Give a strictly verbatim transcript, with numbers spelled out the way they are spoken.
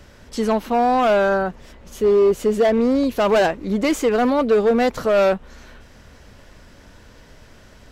Petits-enfants, euh, ses, ses amis, enfin voilà. L'idée c'est vraiment de remettre... Euh,